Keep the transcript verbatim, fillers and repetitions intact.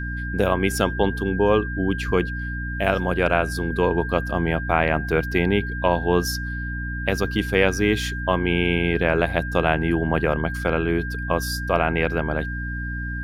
de a mi szempontunkból úgy, hogy elmagyarázzunk dolgokat, ami a pályán történik, ahhoz ez a kifejezés, amire lehet találni jó magyar megfelelőt, az talán érdemel egy